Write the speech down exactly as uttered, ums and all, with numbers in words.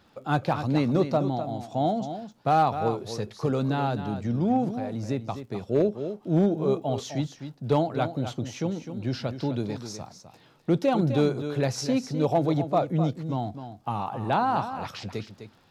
incarné notamment en France par euh, cette colonnade du Louvre réalisée par Perrault ou euh, ensuite dans la construction du château de Versailles. Le terme de classique ne renvoyait pas uniquement à l'art, à l'architecture,